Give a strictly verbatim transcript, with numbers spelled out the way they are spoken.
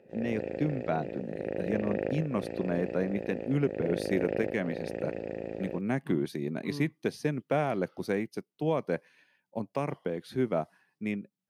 ne ei ole tympääntyneitä ja ne on innostuneita ja miten ylpeys siitä tekemisestä niin kuin näkyy siinä. Ja mm. sitten sen päälle, kun se itse tuote on tarpeeksi hyvä, niin